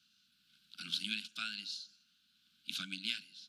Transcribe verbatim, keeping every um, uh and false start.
a los señores padres y familiares